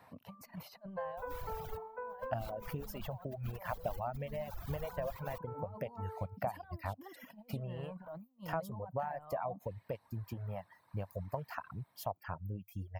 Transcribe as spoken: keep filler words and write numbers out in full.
괜찮으셨나요? เอ่อคือสีชมพูมีครับแต่ว่าไม่แน่ไม่แน่ใจว่าข้างในเป็นขนเป็ดหรือขนไก่นะครับทีนี้ถ้าสมมติว่าจะเอาขนเป็ดจริงๆเนี่ยเดี๋ยวผมต้องถามสอบถามดูอีกทีนะครับ